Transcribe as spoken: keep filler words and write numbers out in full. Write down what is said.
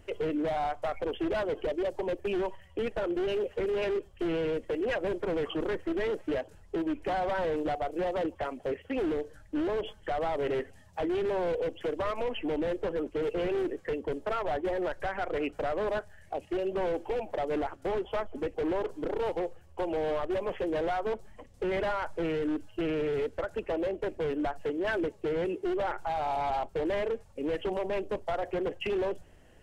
en las atrocidades que había cometido y también en el que tenía dentro de su residencia ubicada en la barriada El Campesino los cadáveres. Allí lo observamos, momentos en que él se encontraba allá en la caja registradora haciendo compra de las bolsas de color rojo, como habíamos señalado, era el que prácticamente pues las señales que él iba a poner en esos momentos para que los chinos